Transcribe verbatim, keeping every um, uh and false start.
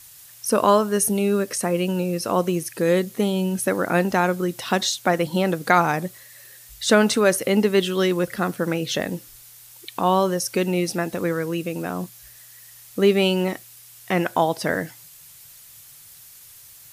So all of this new exciting news, all these good things that were undoubtedly touched by the hand of God, shown to us individually with confirmation. All this good news meant that we were leaving, though. Leaving an altar.